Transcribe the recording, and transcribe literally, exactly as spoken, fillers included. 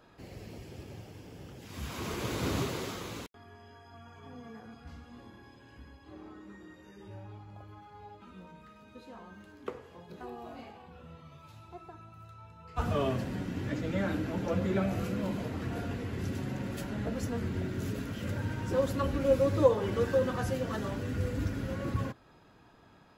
Oh, kasi nga, ang konti lang ano. Tapos na. Saus lang tululuto. Luto na kasi yung ano.